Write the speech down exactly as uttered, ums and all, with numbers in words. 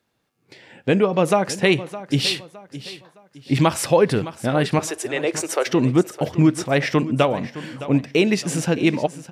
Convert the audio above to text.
Wenn du aber sagst, hey, ich, ich, ich mach's heute, ja, ich mach's jetzt in den nächsten zwei Stunden, wird es auch nur zwei Stunden dauern. Und ähnlich ist es halt eben auch